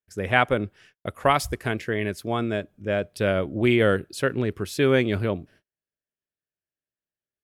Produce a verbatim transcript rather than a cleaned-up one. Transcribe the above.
They happen across the country, and it's one that that uh, we are certainly pursuing. You'll hear